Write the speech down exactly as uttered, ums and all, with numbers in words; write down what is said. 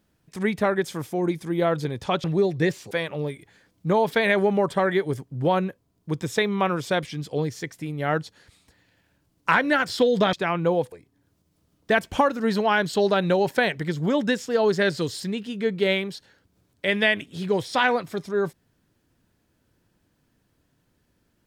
Three targets for forty-three yards and a touchdown. Will Dissly Fant only Noah Fant had one more target with one with the same amount of receptions, only sixteen yards. I'm not sold on down Noah Fant. That's part of the reason why I'm sold on Noah Fant, because Will Dissly always has those sneaky good games, and then he goes silent for three or four.